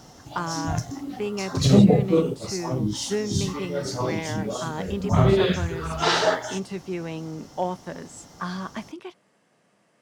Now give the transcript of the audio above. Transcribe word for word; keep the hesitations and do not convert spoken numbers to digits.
uh, being able to tune into Zoom meetings where uh, indie bookshop owners are interviewing authors. Uh, I think it